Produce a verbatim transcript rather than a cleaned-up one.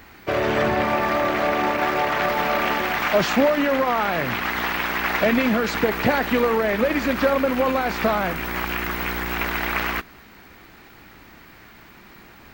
Aishwarya Rai, ending her spectacular reign. Ladies and gentlemen, one last time.